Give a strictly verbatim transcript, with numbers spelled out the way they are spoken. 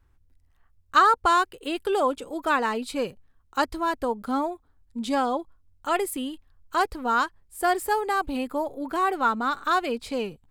આ પાક એકલો જ ઉગાડાય છે અથવા તો ઘઉં, જવ, અળસી અથવા સરસવના ભેગો ઉગાડવામાં આવે છે.